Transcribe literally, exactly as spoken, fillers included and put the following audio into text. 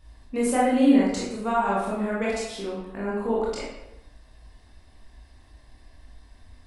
Miss Evelina took the vial from her reticule and uncorked it.